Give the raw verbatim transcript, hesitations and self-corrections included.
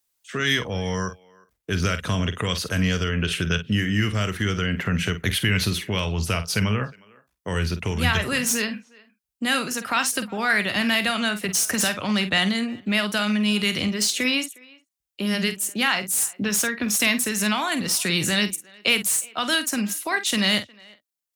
or is that common across any other industry that you, you've had a few other internship experiences as well? Was that similar or is it totally yeah, different? Yeah, it was, uh, no, it was across the board. And I don't know if it's because I've only been in male dominated industries. And it's, yeah, it's the circumstances in all industries. And it's, it's, although it's unfortunate,